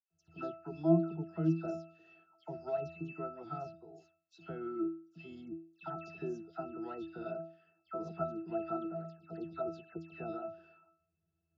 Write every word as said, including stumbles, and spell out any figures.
the most remarkable process of writing drum rehearsals. So the actors and the writer, or the writer and the director, put the script together